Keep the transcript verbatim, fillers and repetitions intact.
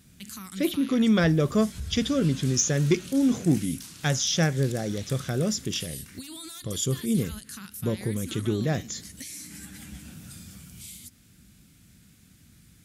فکر میکنی ملاکا چطور میتونستن به اون خوبی از شر رعیت‌ها خلاص بشن؟ پاسخ اینه: با کمک دولت.